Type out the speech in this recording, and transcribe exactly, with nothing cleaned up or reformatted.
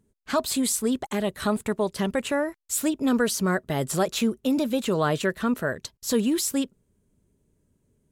Helps you sleep at a comfortable temperature? Sleep Number Smart Beds let you individualize your comfort, so you sleep